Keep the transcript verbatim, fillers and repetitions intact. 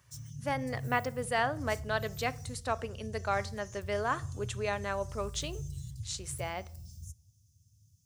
Then Mademoiselle might not object to stopping in the garden of the villa, which we are now approaching, she said.